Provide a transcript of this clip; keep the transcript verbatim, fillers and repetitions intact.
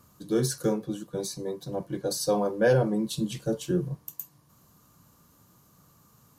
de dois campos de conhecimento na aplicação é meramente indicativa.